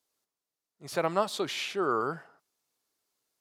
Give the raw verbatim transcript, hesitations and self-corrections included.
He said, I'm not so sure